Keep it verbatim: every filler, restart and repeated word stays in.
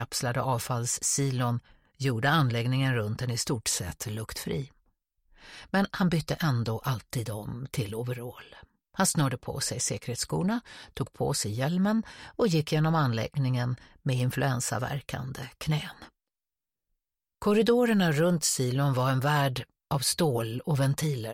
kapslade avfallssilon gjorde anläggningen runt den i stort sett luktfri. Men han bytte ändå alltid om till overall. Han snörde på sig säkerhetsskorna, tog på sig hjälmen och gick genom anläggningen med influensaverkande knän. Korridorerna runt silon var en värld av stål och ventiler.